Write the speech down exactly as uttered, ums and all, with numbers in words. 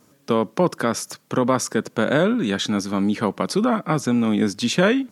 To podcast probasket kropka p l. Ja się nazywam Michał Pacuda, a ze mną jest dzisiaj...